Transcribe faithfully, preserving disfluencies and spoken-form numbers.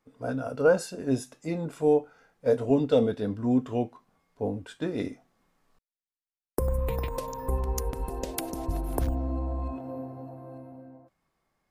Meine Adresse ist info at runter mit dem Blutdruck punkt de.